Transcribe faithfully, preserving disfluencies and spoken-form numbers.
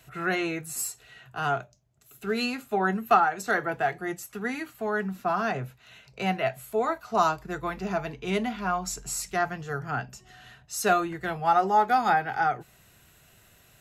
grades uh, three, four, and five. Sorry about that. Grades three, four, and five. And at four o'clock, they're going to have an in-house scavenger hunt. So you're going to want to log on. Uh,